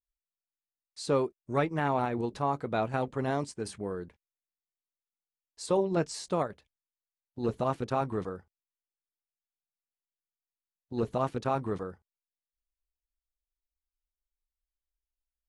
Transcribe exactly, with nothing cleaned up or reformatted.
So, right now I will talk about how to pronounce this word. So let's start. Lithophotographer. Lithophotographer.